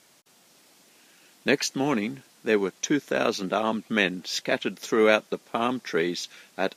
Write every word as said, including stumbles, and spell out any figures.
Next morning there were two thousand armed men scattered throughout the palm trees at